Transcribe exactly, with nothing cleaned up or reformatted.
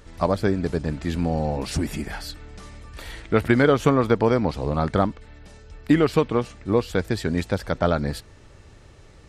a base de independentismos suicidas. Los primeros son los de Podemos o Donald Trump, y los otros, los secesionistas catalanes